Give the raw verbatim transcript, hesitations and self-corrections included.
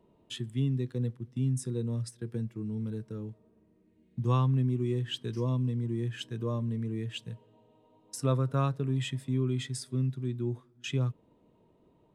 și vindecă neputințele noastre pentru numele Tău. Doamne miluiește, Doamne miluiește, Doamne miluiește! Slavă Tatălui și Fiului și Sfântului Duh și acum